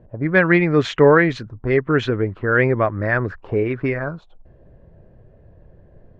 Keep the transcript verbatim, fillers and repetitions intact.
Have you been reading those stories that the papers have been carrying about Mammoth Cave, he asked.